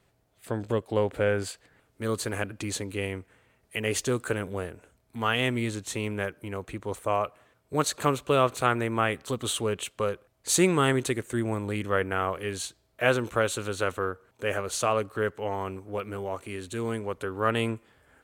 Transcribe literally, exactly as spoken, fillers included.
from Brook Lopez. Middleton had a decent game, and they still couldn't win. Miami is a team that, you know, people thought once it comes playoff time, they might flip a switch, but seeing Miami take a three one lead right now is as impressive as ever. They have a solid grip on what Milwaukee is doing, what they're running.